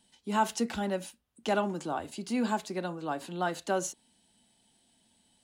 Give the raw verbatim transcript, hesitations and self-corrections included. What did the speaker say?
you have to kind of get on with life. You do have to get on with life, and life does